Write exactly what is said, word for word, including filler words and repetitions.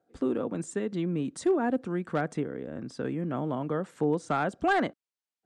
Pluto and said you meet two out of three criteria, and so you're no longer a full-size planet.